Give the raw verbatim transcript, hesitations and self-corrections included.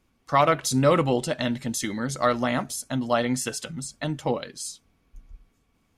Products notable to end consumers are lamps and lighting systems, and toys.